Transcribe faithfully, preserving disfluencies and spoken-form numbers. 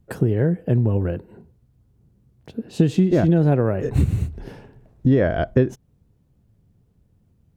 clear and well written. So she, yeah. she knows how to write. Yeah. It's,